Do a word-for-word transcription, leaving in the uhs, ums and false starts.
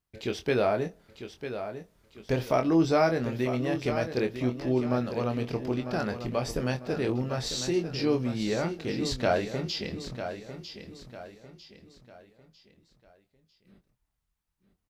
vecchio ospedale, vecchio ospedale. Per farlo usare non devi neanche mettere più pullman o la metropolitana, ti basta mettere una seggiovia che li scarica in centro.